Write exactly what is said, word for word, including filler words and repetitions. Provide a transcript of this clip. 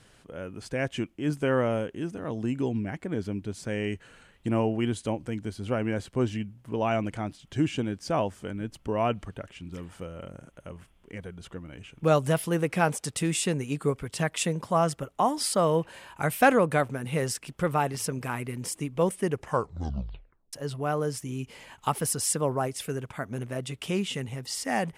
uh, the statute, is there a is there a legal mechanism to say, you know, we just don't think this is right? I mean, I suppose you'd rely on the Constitution itself and its broad protections of uh, of anti-discrimination. Well, definitely the Constitution, the Equal Protection Clause, but also our federal government has provided some guidance. The, both the Department as well as the Office of Civil Rights for the Department of Education have said